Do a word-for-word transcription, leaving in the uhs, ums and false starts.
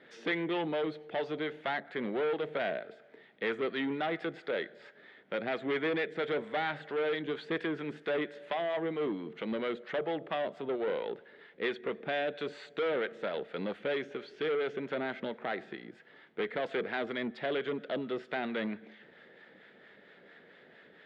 Single most positive fact in world affairs is that the United States, that has within it such a vast range of cities and states far removed from the most troubled parts of the world, is prepared to stir itself in the face of serious international crises because it has an intelligent understanding